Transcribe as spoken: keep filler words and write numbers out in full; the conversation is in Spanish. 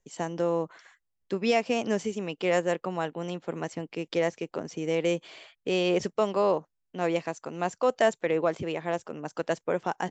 realizando tu viaje. No sé si me quieras dar como alguna información que quieras que considere. Eh, supongo no viajas con mascotas, pero igual si viajaras con mascotas, porfa,